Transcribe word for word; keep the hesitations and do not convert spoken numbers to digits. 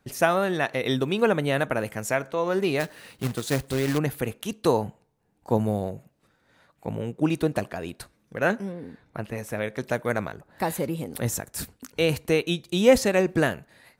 el sábado, en la, el domingo en la mañana para descansar todo el día. Y entonces estoy el lunes fresquito, como, como un culito entalcadito, ¿verdad? Mm. Antes de saber que el talco era malo. Cancerígeno. Exacto. Este, y, y ese era el plan.